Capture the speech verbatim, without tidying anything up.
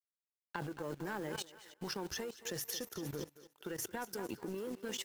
Aby go odnaleźć, muszą przejść przez trzy próby, które sprawdzą ich umiejętność